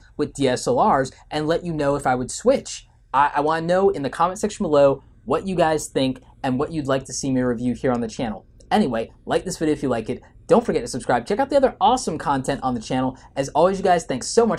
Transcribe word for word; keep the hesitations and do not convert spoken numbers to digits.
with D S L Rs and let you know if I would switch. I, I want to know in the comment section below what you guys think and what you'd like to see me review here on the channel. Anyway, like this video if you like it. Don't forget to subscribe. Check out the other awesome content on the channel. As always, you guys, thanks so much.